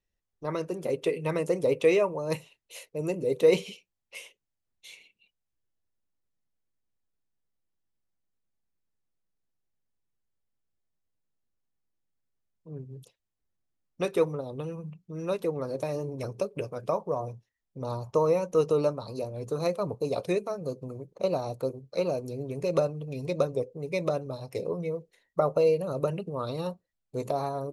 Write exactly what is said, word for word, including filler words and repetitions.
Nó mang tính giải trí nó mang tính giải trí ông ơi, mang tính giải trí. Ừm. Nói chung là nó nói chung là người ta nhận thức được là tốt rồi. Mà tôi á, tôi tôi lên mạng giờ này tôi thấy có một cái giả thuyết á, người, người ấy là cần ấy là những những cái bên những cái bên Việt những cái bên mà kiểu như bao bê nó ở bên nước ngoài á, người ta